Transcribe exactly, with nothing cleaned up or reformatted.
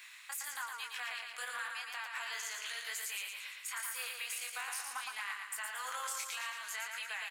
सोनावनिफ्राय बोरमा मेन्दा फालोजों लोगोसे सासे बेसेबा समायना जारौरौ सिख्ला नुजाफैबाय।